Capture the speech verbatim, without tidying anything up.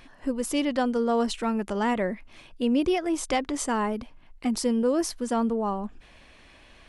who was seated on the lowest rung of the ladder, immediately stepped aside, and soon Louis was on the wall.